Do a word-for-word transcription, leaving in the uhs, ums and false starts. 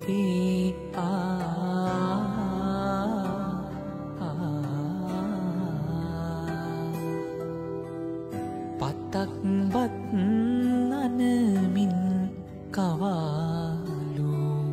පතක්වත් නනමින් කවා